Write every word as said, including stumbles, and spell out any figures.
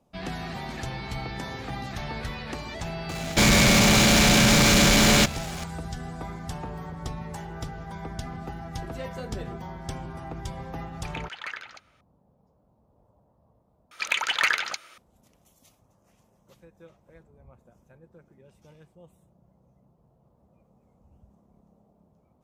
ご清聴ありがとうございました。チャンネル登録よろしくお願いします。